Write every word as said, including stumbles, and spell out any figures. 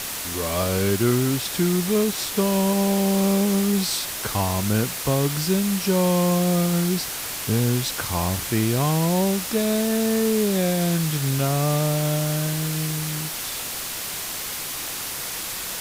Riders to the stars, comet bugs in jars. There's coffee all day and night.